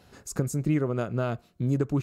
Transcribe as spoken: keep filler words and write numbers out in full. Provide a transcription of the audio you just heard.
сконцентрирована на недопущении